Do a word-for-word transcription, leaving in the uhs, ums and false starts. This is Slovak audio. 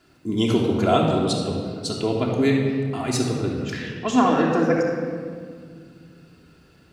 Niekoľkokrát, lebo sa to, sa to opakuje a aj sa to predĺžuje. Možno to je tak